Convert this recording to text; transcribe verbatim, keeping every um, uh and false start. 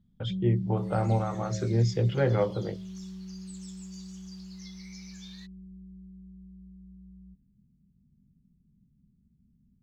Acho que botar a mão na massa ali é sempre legal também.